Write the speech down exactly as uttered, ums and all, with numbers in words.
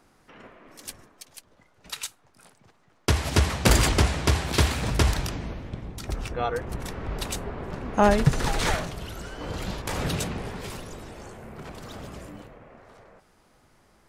Got her. Nice.